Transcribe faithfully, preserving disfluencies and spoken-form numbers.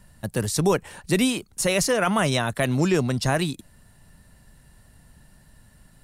tersebut. Jadi saya rasa ramai yang akan mula mencari